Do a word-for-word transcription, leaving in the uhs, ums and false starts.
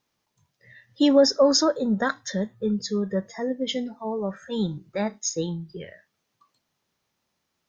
He was also inducted into the Television Hall of Fame that same year.